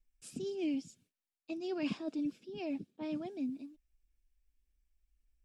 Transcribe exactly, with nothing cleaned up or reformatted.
seers, and they were held in fear by women. And